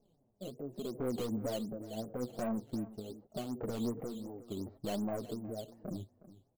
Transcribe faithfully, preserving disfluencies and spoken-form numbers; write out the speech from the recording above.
It is reported that the latter song featured some credited vocals by Michael Jackson.